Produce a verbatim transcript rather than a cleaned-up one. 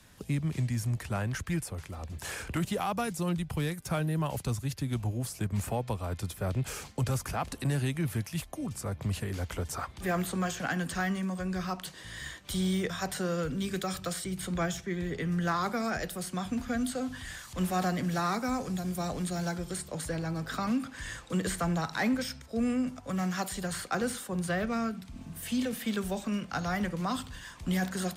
eben in diesen kleinen Spielzeugladen. Durch die Arbeit sollen die Projektteilnehmer auf das richtige Berufsleben vorbereitet werden. Und das klappt in der Regel wirklich gut, sagt Michaela Klötzer. Wir haben zum Beispiel eine Teilnehmerin gehabt, die hatte nie gedacht, dass sie zum Beispiel im Lager etwas machen könnte und war dann im Lager und dann war unser Lagerist auch sehr lange krank und ist dann da eingesprungen und dann hat sie das alles von selber viele, viele Wochen alleine gemacht und die hat gesagt,